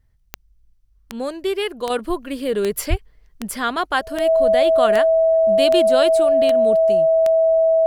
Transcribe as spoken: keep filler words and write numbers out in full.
মন্দিরের গর্ভগৃহে রয়েছে ঝামা পাথরে খোদাই করা দেবী জয়চণ্ডীর মূর্তি।